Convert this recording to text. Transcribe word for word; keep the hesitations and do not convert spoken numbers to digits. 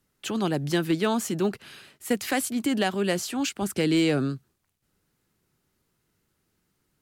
toujours dans la bienveillance. Et donc, cette facilité de la relation, je pense qu'elle est... Euh,